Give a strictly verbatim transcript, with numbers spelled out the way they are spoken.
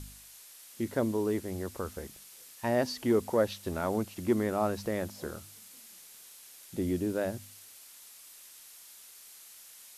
You come believing you're perfect. I ask you a question. I want you to give me an honest answer. Do you do that?